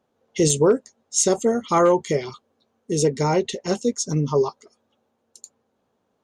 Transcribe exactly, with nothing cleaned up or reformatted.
His work, Sefer HaRokeach, is a guide to ethics and halakha.